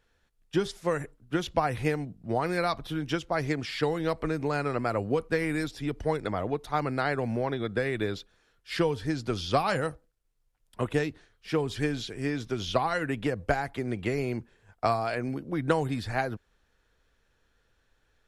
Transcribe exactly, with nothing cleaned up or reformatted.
just for just by him wanting that opportunity, just by him showing up in Atlanta, no matter what day it is, to your point, no matter what time of night or morning or day it is, shows his desire, okay, shows his his desire to get back in the game. Uh, and we, we know he's had